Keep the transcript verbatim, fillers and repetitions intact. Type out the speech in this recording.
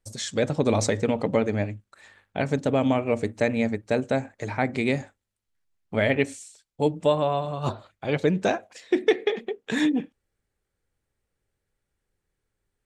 بقيت اخد العصايتين واكبر دماغي. عارف انت بقى، مرة في التانية في التالتة الحاج جه وعرف هوبا. عارف انت.